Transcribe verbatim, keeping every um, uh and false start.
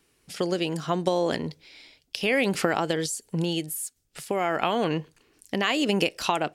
for living humble and caring for others' needs before our own. And I even get caught up